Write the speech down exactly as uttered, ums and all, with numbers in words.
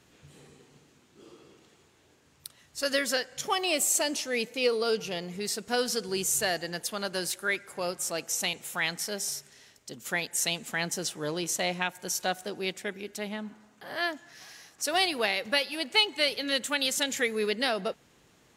So there's a twentieth century theologian who supposedly said, and it's one of those great quotes like Saint Francis. Did Saint Francis really say half the stuff that we attribute to him? Eh. So anyway, but you would think that in the twentieth century we would know, but